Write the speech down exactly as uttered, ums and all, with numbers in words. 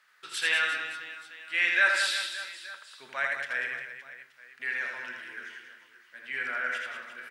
saying, yeah, let's go back in time nearly a hundred years, and you and I are standing